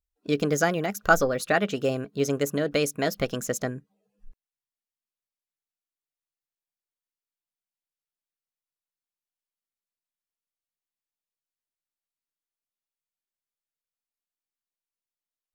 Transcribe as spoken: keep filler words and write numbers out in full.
You can design your next puzzle or strategy game using this node-based mouse-picking system.